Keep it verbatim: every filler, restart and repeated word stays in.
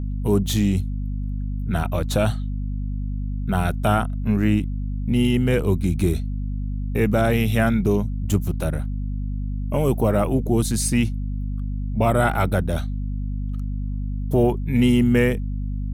ojii na ọcha na-ata nri n'ime ogige ebe ahịhịa ndụ jupụtara. O nwekwara ukwu osisi gbara agada kwụ n'ime